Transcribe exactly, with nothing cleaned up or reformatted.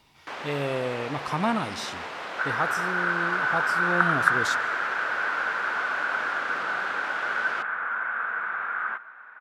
えーまあ、噛まないし、で 発, 発音もすごいしっ